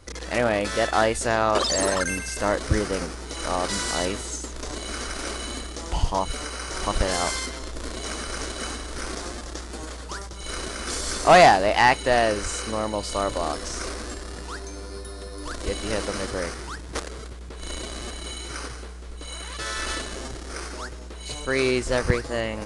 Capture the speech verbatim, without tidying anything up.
Anyway, get ice out and start breathing um, ice. Puff, puff it out. Oh yeah, they act as normal star blocks. If you hit them, they break. Freeze everything.